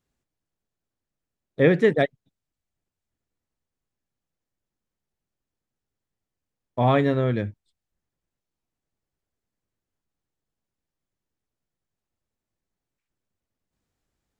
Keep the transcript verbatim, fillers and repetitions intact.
Evet, evet. Aynen öyle.